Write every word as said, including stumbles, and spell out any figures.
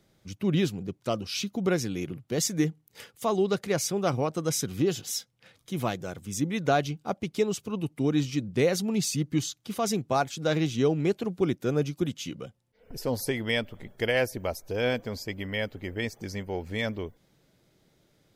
de Turismo, o deputado Chico Brasileiro, do P S D, falou da criação da Rota das Cervejas, que vai dar visibilidade a pequenos produtores de dez municípios que fazem parte da região metropolitana de Curitiba. Esse é um segmento que cresce bastante, é um segmento que vem se desenvolvendo